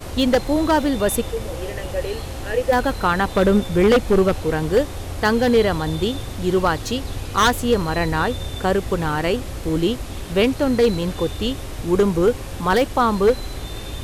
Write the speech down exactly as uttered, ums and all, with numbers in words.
இந்த பூங்காவில் வசிக்கும் உயிரினங்களில் அரிதாக காணப்படும் வெள்ளைப்புருவ குரங்கு, தங்க நிற மந்தி, இருவாச்சி, ஆசிய மரநாய், கருப்பு நாரை, புலி, வெண்தொண்டை மீன்கொத்தி, உடும்பு, மலைப்பாம்பு